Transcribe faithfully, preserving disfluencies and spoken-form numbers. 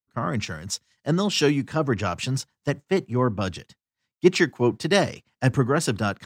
car insurance, and they'll show you coverage options that fit your budget. Get your quote today at Progressive dot